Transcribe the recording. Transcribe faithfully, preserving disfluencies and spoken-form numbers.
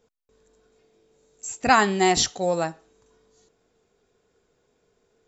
странная школа